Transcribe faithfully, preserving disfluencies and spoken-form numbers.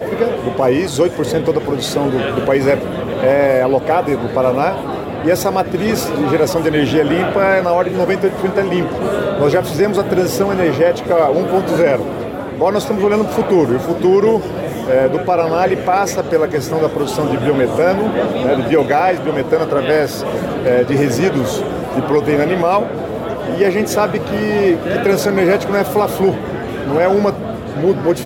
do país, dezoito por cento de toda a produção do, do país é, é alocada no Paraná, e essa matriz de geração de energia limpa é na ordem de noventa e oito por cento é limpa. Nós já fizemos a transição energética um ponto zero. Agora nós estamos olhando para o futuro, e o futuro é, do Paraná ele passa pela questão da produção de biometano, né, de biogás, biometano através é, de resíduos de proteína animal, e a gente sabe que, que transição energética não é fla-flu, não é uma modificação